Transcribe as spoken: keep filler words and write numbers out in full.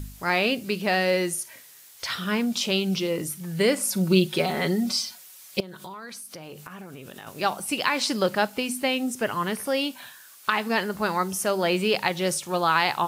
right? Because time changes this weekend in our state. I don't even know. Y'all, see, I should look up these things, but honestly, I've gotten to the point where I'm so lazy, I just rely